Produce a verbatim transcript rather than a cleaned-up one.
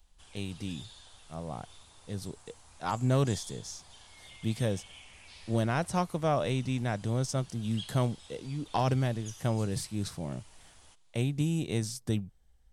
A D a lot. Is I've noticed this because when I talk about A D not doing something, you come you automatically come with an excuse for him. A D is the